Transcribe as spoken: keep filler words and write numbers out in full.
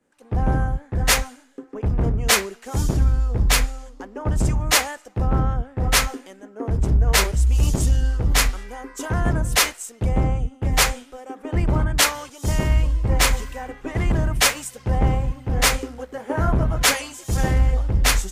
Waiting on you to come through. I noticed you were at the bar, and I know that you noticed me too. I'm not trying to spit some game, but I really wanna know your name. You got a pretty little face to play with the help of a crazy friend. So